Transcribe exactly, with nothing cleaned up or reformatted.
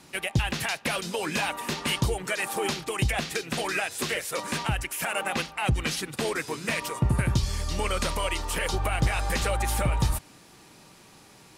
여기 안타까운 몰락, 이 공간의 소용돌이 같은 혼란 속에서 아직 살아남은 아군은 신호를 보내줘. 무너져버린 최후방 앞에 저지선